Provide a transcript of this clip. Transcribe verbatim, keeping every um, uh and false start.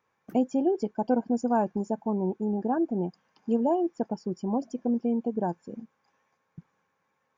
Эти люди, которых называют незаконными иммигрантами, являются, по сути, мостиком для интеграции.